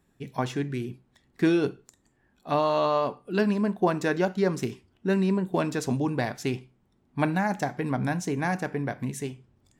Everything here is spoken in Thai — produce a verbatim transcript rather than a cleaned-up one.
or should be คือเอ่อเรื่องนี้มันควรจะยอดเยี่ยมสิเรื่องนี้มันควรจะสมบูรณ์แบบสิมันน่าจะเป็นแบบนั้นสิน่าจะเป็นแบบนี้สิ